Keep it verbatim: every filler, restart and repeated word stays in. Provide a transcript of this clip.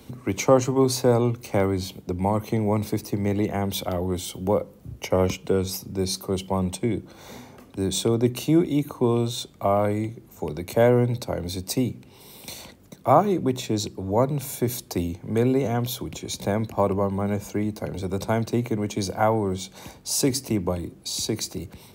Rechargeable cell carries the marking one hundred fifty milliamp hours. What charge does this correspond to? The, so the Q equals I for the current times the T. I, which is one hundred fifty milliamps, which is ten power to the minus three times the time taken, which is hours, sixty by sixty.